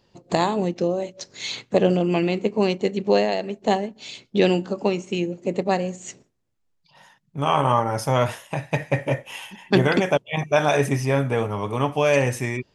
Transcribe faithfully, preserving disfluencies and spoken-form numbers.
estamos y todo esto. Pero normalmente con este tipo de amistades yo nunca coincido. ¿Qué te parece? No, no, no, eso. Yo creo que también está en la decisión de uno, porque uno puede decidir